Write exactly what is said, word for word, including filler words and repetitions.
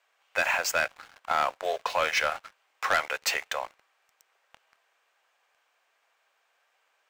that has that uh, wall closure parameter ticked on.